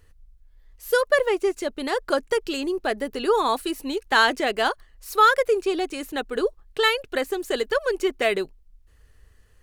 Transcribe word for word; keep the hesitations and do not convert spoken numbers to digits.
Supervisor చెప్పిన కొత్త cleaning పద్ధతులు ఆఫీసుని తాజాగా, స్వాగతించేలా చేసినప్పుడు క్లయింట్ ప్రశంసలతో ముంచెత్తాడు.